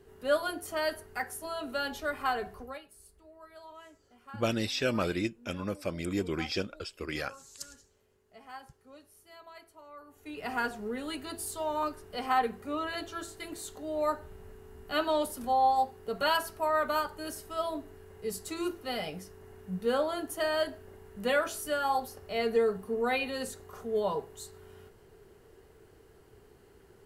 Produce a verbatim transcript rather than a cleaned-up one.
Bill and Ted's Excellent Adventure had a great storyline. Va néixer a Madrid en una família d'origen asturià. It has good cinematography, it has really good songs, it had a good, interesting score, and most of all, the best part about this film is two things. Bill and Ted, themselves, and their greatest quotes.